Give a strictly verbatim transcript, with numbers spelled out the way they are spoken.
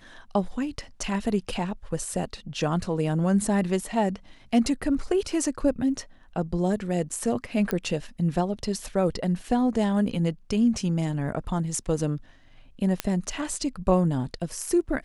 A white taffety cap was set jauntily on one side of his head, and to complete his equipment, a blood-red silk handkerchief enveloped his throat and fell down in a dainty manner upon his bosom, in a fantastic bow knot of super